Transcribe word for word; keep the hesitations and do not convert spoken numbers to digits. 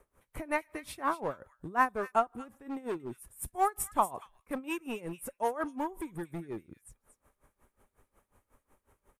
Connected Shower, lather up with the news, sports talk, comedians, or movie reviews.